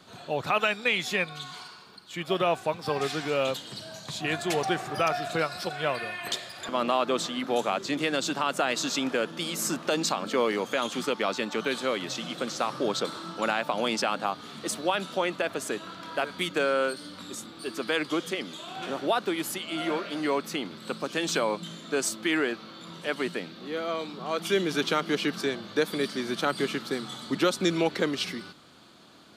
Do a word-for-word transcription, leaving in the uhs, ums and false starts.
哦，他在内线去做到防守的这个协助，对福大是非常重要的。 采访到六十一波卡，今天呢是他在世新的第一次登场，就有非常出色表现，球队最后也是一分之差获胜。我们来访问一下他。It's one point deficit that beat the. It's, it's a very good team. What do you see in your in your team? The potential, the spirit, everything. Yeah, um, our team is a championship team. Definitely, is a championship team. We just need more chemistry.